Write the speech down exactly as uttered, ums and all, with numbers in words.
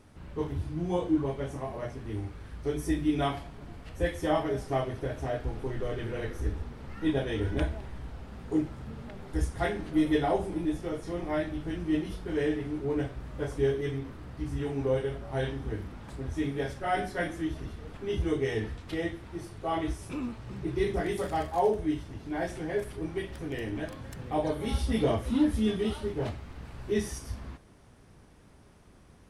wirklich nur über bessere Arbeitsbedingungen. Sonst sind die nach sechs Jahren, ist glaube ich der Zeitpunkt, wo die Leute wieder weg sind. In der Regel. Ne? Und das kann, wir, wir laufen in eine Situation rein, die können wir nicht bewältigen, ohne dass wir eben diese jungen Leute halten können. Und deswegen wäre es ganz, ganz wichtig, nicht nur Geld. Geld ist gar nicht in dem Tarifvertrag auch wichtig, nice to have und mitzunehmen. Ne? Aber wichtiger, viel, viel wichtiger ist